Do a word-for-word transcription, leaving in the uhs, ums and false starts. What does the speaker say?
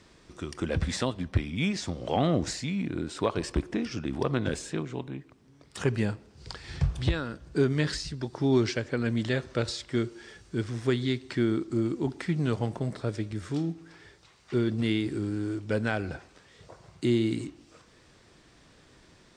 que, que la puissance du pays, son rang aussi, euh, soit respectée. Je les vois menacés aujourd'hui. Très bien. Bien, euh, merci beaucoup, Jacques Alain Miller, parce que euh, vous voyez que euh, aucune rencontre avec vous euh, n'est euh, banale. Et